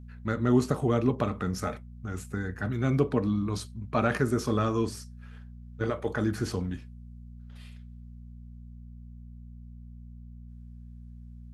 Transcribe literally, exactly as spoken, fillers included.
Me, me gusta jugarlo para pensar, este, caminando por los parajes desolados del apocalipsis zombie.